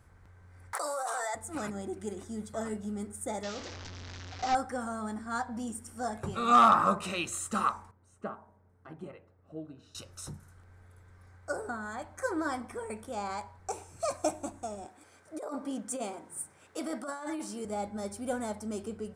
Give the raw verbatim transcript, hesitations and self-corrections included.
Well, that's one way to get a huge argument settled. Alcohol and hot beast fucking. Ugh, okay, stop. Stop. I get it. Holy shit. Aw, come on, Carcat. Don't be tense. If it bothers you that much, we don't have to make a big